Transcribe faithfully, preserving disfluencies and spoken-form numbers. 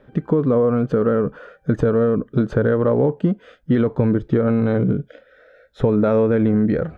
lavaron el cerebro, el cerebro, el cerebro a Bucky y lo convirtieron en el soldado del invierno.